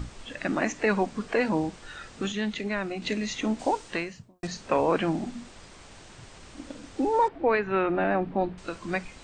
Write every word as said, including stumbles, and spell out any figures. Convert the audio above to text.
É mais terror por terror. Os de antigamente eles tinham um contexto, uma história, um, uma coisa, né? Um ponto, como é que